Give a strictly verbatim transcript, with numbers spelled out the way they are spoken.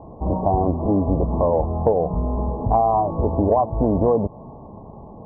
pounds easy to pull. Uh, if you watched and enjoyed the